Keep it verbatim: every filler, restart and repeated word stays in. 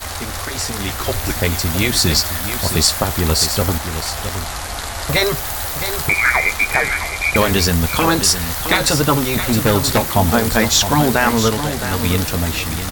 increasingly complicated uses of this fabulous stubborn. Again, join us in the comments. Go to the W P builds dot com homepage, scroll down a little bit and there'll be information.